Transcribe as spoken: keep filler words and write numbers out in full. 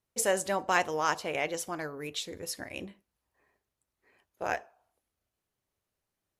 It says don't buy the latte. I just want to reach through the screen. But